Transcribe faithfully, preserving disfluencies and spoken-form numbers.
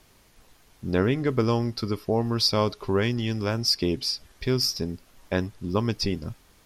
Neringa belonged to the former South Curranian landscapes Pilstin and Lometina.